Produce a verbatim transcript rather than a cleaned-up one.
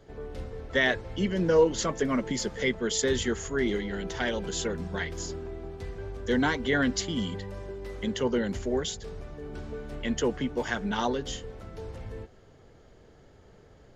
that even though something on a piece of paper says you're free or you're entitled to certain rights, they're not guaranteed until they're enforced, until people have knowledge,